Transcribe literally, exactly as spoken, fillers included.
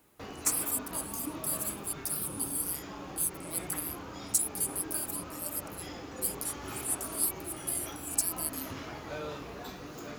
केवल प्राणियों केवल विज्ञान नहीं है, एक मंत्र है जो कि न केवल भारत में बल्कि पूरी दुनिया को नई ऊर्जा देगा।